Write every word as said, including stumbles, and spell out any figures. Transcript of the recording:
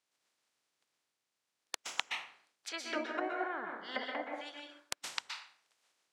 Tsidoƒe hã le edzi.